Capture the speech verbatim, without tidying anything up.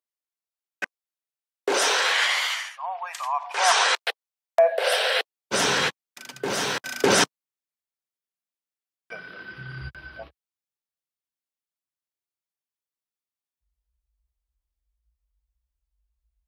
Always off camera.